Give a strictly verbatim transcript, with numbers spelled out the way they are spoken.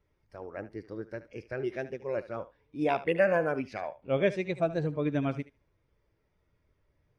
Restaurantes, todo está, está en Alicante colapsado. Y apenas han avisado. Lo que sí que falta es un poquito más